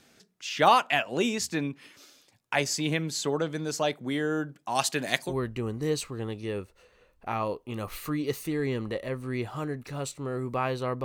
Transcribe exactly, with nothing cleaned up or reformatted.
shot at least, and I see him sort of in this like weird Austin Eckler. We're doing this. We're gonna give out, you know, free Ethereum to every hundred customer who buys our